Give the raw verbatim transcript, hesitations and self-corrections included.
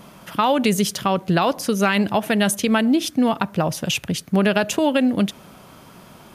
Frau, die sich traut, laut zu sein, auch wenn das Thema nicht nur Applaus verspricht. Moderatorin und